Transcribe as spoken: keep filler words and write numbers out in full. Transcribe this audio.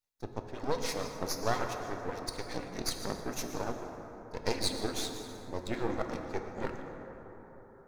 The population is largely white Canadians from Portugal, the Azores, Madeira and Cape Verde.